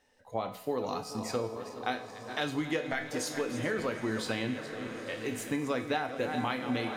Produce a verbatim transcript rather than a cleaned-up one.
quad four loss. And so as we get back to splitting hairs, like we were saying, it's things like that that might make